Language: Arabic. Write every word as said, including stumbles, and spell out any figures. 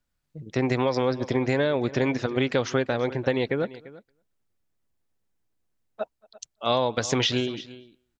بترند معظم الناس بترند هنا، وترند في امريكا وشويه اماكن تانية كده. اه بس مش ال...